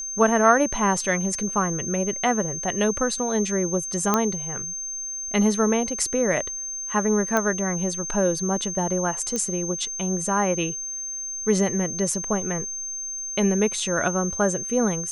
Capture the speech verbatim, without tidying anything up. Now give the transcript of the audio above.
What had already passed during his confinement made it evident that no personal injury was designed to him, and his romantic spirit, having recovered during his repose much of that elasticity which anxiety, resentment, disappointment, and the mixture of unpleasant feelings